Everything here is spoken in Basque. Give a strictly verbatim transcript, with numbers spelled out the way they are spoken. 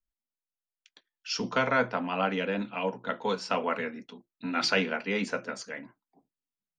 Sukarra eta malariaren aurkako ezaugarriak ditu, nasaigarria izateaz gain.